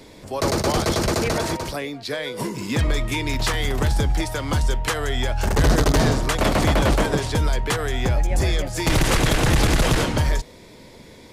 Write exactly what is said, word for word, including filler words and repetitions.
For the watch, cause he plain Jane. Yamagini chain, rest in peace to my superior. Hermes Lincoln feed a village in Liberia. T M Z